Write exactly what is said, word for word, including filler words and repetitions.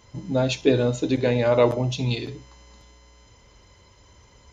na esperança de ganhar algum dinheiro.